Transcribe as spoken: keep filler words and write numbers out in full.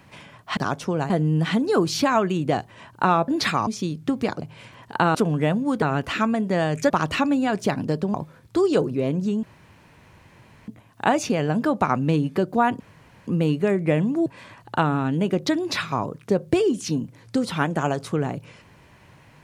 拿出来很很有效力的啊，很长东西都表啊，种人物的他们的这把他们要讲的东西都有原因，而且能够把每个关每个人物啊、呃、那个争吵的背景都传达了出来。